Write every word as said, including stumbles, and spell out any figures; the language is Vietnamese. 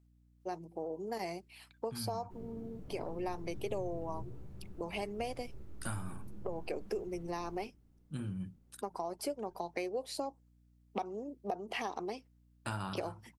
làm gốm này, workshop Ừm. kiểu làm mấy cái đồ đồ handmade ấy, À. đồ kiểu tự mình làm ấy. Ừm. Nó có trước nó có cái workshop bắn bắn thảm ấy, kiểu À.